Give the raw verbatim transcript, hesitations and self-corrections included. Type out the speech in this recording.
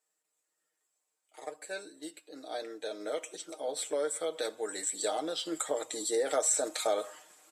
Arkel liegt in einem der nördlichen Ausläufer der bolivianischen Cordillera Central.